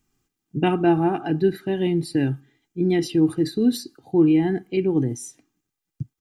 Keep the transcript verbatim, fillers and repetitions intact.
Barbara a deux frères et une sœur, Ignacio Jesús, Julián et Lourdes.